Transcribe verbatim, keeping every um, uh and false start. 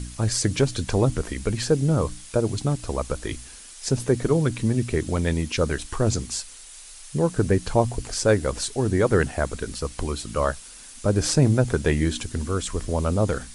I suggested telepathy, but he said no, that it was not telepathy, since they could only communicate when in each other's presence. Nor could they talk with the Sagoths or the other inhabitants of Pellucidar by the same method they used to converse with one another.